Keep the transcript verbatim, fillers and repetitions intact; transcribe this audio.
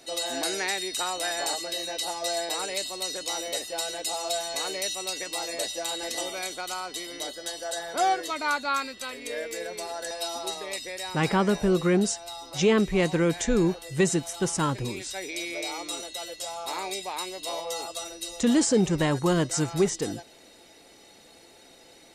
मन में भी खावे मनी न खावे पाले पलों से पाले बच्चा न खावे पाले पलों से पाले बच्चा न खावे सदा शिव बस न करे और बड़ा दान चाहिए। Like other pilgrims, Gian Pietro too visits the sadhus. To listen to their words of wisdom,